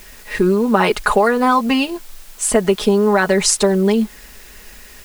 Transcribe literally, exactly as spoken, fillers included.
"Who might Coronel be?" said the king rather sternly.